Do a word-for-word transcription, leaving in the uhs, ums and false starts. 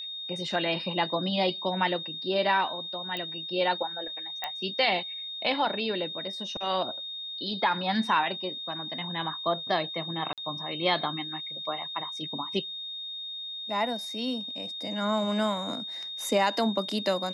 qué sé yo, le dejes la comida y coma lo que quiera o toma lo que quiera cuando lo necesite, es horrible. Por eso yo, y también saber que cuando tenés una mascota, viste, es una responsabilidad también, no es que lo puedes dejar así como así. Claro, sí, este, no, uno se ata un poquito con